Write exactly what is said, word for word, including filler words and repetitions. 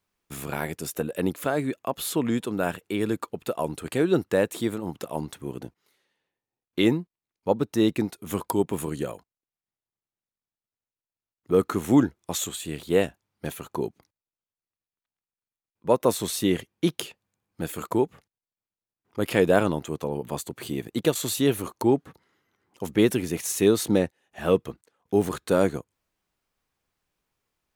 vragen te stellen. En ik vraag u absoluut om daar eerlijk op te antwoorden. Ik ga u een tijd geven om op te antwoorden. één. Wat betekent verkopen voor jou? Welk gevoel associeer jij met verkoop? Wat associeer ik met verkoop? Maar ik ga je daar een antwoord alvast op geven. Ik associeer verkoop, of beter gezegd sales, met helpen, overtuigen,